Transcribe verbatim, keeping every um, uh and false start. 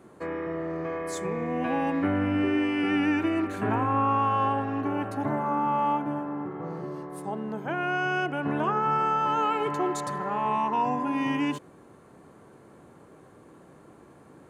Zu mir in Klang getragen, von herbem Leid und traurig